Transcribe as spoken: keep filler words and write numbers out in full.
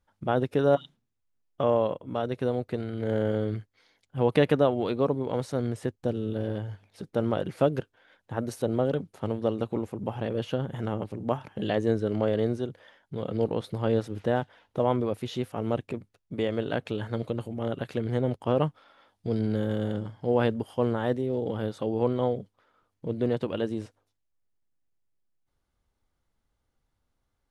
بعد كده اه بعد كده ممكن آه، هو كده كده وإيجاره بيبقى مثلا من ستة ل ستة الم- الفجر لحد ستة المغرب. فهنفضل ده كله في البحر يا باشا، احنا في البحر، اللي عايز ينزل المية ننزل، ن- نرقص نهيص بتاع. طبعا بيبقى في شيف على المركب بيعمل الأكل، احنا ممكن ناخد معانا الأكل من هنا من القاهرة، ون هو هيطبخه لنا عادي وهيصوره لنا و... والدنيا تبقى لذيذة.